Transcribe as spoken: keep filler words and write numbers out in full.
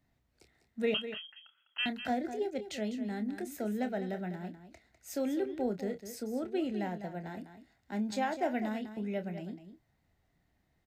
நான் கருதியவற்றை நன்கு சொல்ல வல்லவனாய், சொல்லும் போது சோர்வு இல்லாதவனாய், அஞ்சாதவனாய் உள்ளவனை